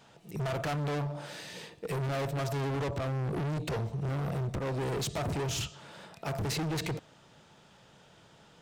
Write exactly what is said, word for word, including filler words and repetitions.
y marcando eh, una vez más desde Europa un, un hito, ¿no?, en pro de espacios accesibles que